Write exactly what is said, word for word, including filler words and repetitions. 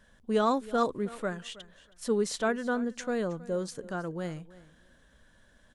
We all felt refreshed, so we started on the trail of those that got away.